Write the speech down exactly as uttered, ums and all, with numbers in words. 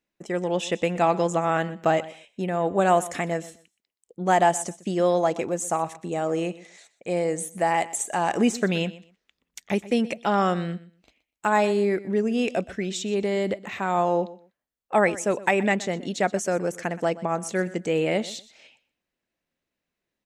with your little shipping goggles on. But, you know, what else kind of led us to feel like it was soft B L E is that, uh, at least for me, I think um, I really appreciated how, all right, so I mentioned each episode was kind of like Monster of the Day-ish.